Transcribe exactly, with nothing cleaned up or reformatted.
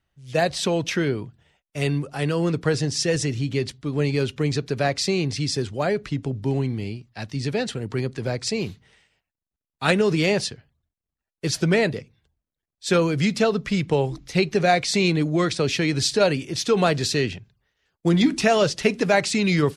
That's all true. And I know when the president says it, he gets when he goes brings up the vaccines, he says, why are people booing me at these events when I bring up the vaccine? I know the answer. It's the mandate. So if you tell the people, take the vaccine, it works, I'll show you the study, it's still my decision. When you tell us, take the vaccine or you're